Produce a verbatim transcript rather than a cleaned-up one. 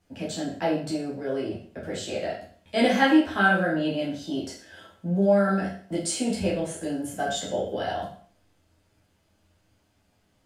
kitchen, I do really appreciate it. In a heavy pot over medium heat, warm the two tablespoons vegetable oil.